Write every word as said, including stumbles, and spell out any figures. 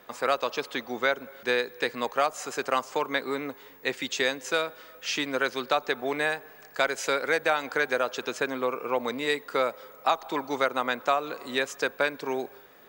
Transferatul acestui guvern de tehnocrați să se transforme în eficiență și în rezultate bune care să redea încrederea cetățenilor României că actul guvernamental este pentru